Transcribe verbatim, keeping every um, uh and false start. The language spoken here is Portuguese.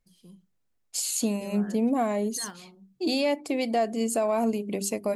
Eu Sim, acho demais. legal. E atividades ao ar livre, você gosta?